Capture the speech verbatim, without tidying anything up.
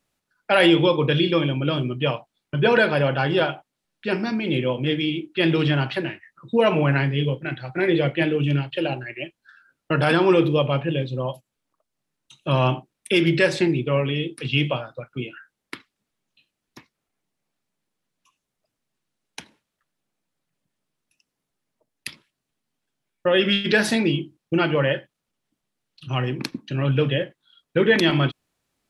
အဲ့ဒါကြီးကိုကို delete လုပ်ရင်လည်းမလုပ်ရင်မပြောက်မပြောက်တဲ့အခါကျတော့ဒါကြီးကပြန်မှတ်မိနေတော့ maybe ပြန်လိုချင်တာဖြစ်နိုင်တယ်အခုကတော့မဝင်နိုင်သေးဘူးခဏထားခဏနေကျပြန်လိုချင်တာဖြစ်လာနိုင်တယ်အဲ့တော့ဒါကြောင့်မလို့သူကဘာဖြစ်လဲဆိုတော့အာ A B testing ဒီတော့လေးအရေးပါတာသူတွေ့ရတယ် A B testing ဒီခုနပြောတဲ့ဟာတွေကျွန်တော်တို့လုပ်တယ်လုပ်တဲ့နေရာမှာ